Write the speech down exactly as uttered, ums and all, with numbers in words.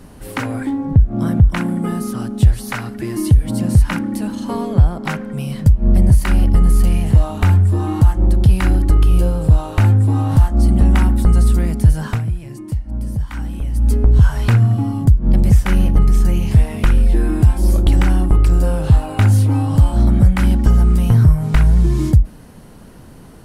I'm always at your service. You just have to holler at me. And I say, and I say, Tokyo, Tokyo. Sing the raps on the street to the highest, to the highest high. M P three, M P three. Rockilla, rockilla. How many follow me home?